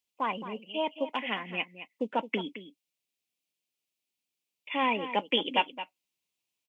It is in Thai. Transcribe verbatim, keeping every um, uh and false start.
ใส่ในแทบทุกอาหารเนี่ยคือกะปิใช่กะปิแบบ